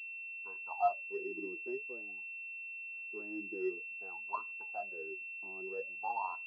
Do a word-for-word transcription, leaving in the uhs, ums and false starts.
the, the Hawks were able to essentially slam their, their worst defenders on Reggie Bullock